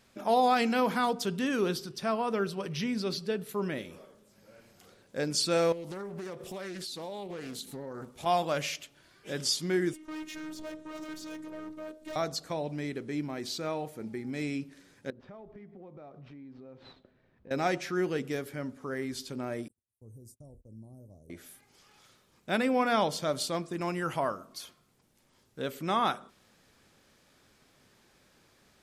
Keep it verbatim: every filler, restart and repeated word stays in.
All I know how to do is to tell others what Jesus did for me. And so there will be a place always for polished and smooth preachers like Brother Ziegler, but God's called me to be myself and be me and tell people about Jesus. And I truly give him praise tonight for his help in my life. Anyone else have something on your heart? If not,